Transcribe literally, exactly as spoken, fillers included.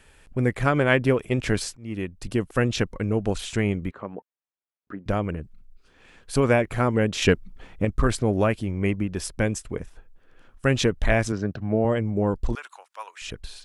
when the common ideal interests needed to give friendship a noble strain become predominant, so that comradeship and personal liking may be dispensed with. Friendship passes into more and more political fellowships,